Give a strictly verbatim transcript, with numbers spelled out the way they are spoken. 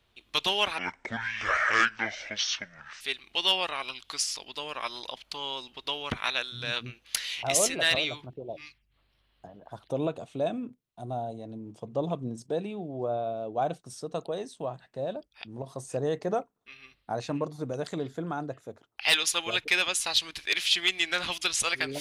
بدور على كل حاجة خاصة بالفيلم، بدور على القصة، بدور على الأبطال، بدور على ال- هقول لك هقول السيناريو. لك ما تقلقش. يعني هختار لك افلام انا يعني مفضلها بالنسبه لي و... وعارف قصتها كويس، وهحكيها لك ملخص سريع كده مم. علشان برضو تبقى داخل الفيلم عندك فكره. حلو، اصل بقول لك كده بس عشان ما تتقرفش مني ان انا هفضل اسالك عن